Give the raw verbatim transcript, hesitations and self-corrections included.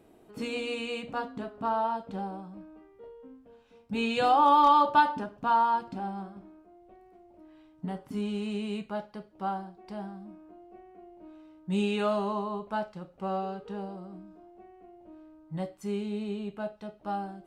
Ti pata pata, mio pata pata, na ti pata pata, mio pata pata, na ti pata pata.